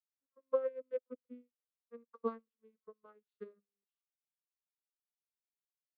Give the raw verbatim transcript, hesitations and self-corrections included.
my iniquities and cleanse me from my sins.